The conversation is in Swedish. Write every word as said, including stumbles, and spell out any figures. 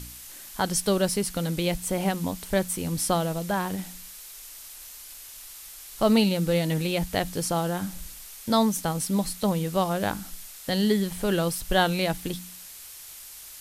hade stora syskonen begett sig hemåt för att se om Sara var där. Familjen börjar nu leta efter Sara. Någonstans måste hon ju vara. Den livfulla och spralliga flickan.